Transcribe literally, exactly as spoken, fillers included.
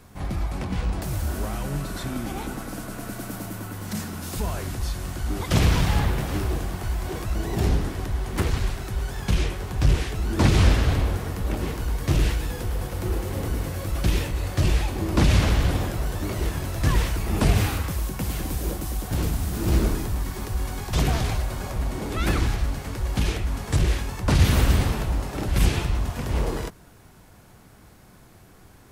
Round two. Fight.